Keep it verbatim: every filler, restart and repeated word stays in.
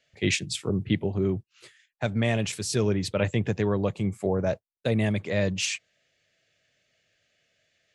applications from people who have managed facilities, but I think that they were looking for that dynamic edge